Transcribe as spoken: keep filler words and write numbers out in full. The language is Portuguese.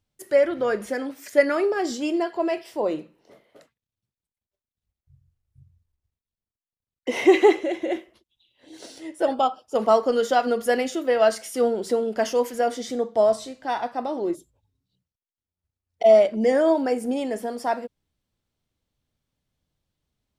desespero doido. Você não, você não imagina como é que foi. São Paulo, São Paulo, quando chove, não precisa nem chover. Eu acho que se um, se um cachorro fizer o xixi no poste, ca- acaba a luz. É, não, mas menina, você não sabe.